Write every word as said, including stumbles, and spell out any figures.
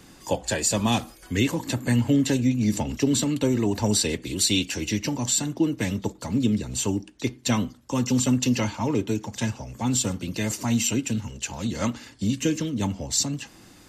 國際新聞：美國疾病控制與預防中心對路透社表示，隨住中國新冠病毒感染人數激增，該中心正在考慮對國際航班上邊嘅廢水進行採樣，以追蹤任何新